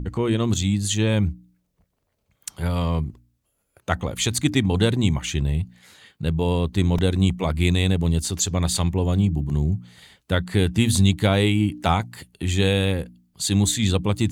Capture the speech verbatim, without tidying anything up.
jako jenom říct, že uh, takhle, všechny ty moderní mašiny, nebo ty moderní pluginy, nebo něco třeba na samplovaní bubnů, tak ty vznikají tak, že si musíš zaplatit